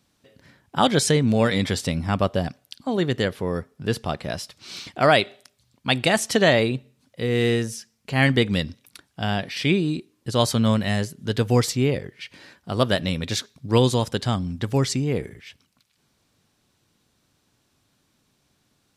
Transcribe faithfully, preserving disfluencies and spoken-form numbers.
I'll just say more interesting. How about that? I'll leave it there for this podcast. All right. My guest today is Karen Bigman. Uh, she is also known as the Divorcierge. I love that name. It just rolls off the tongue. Divorcierge.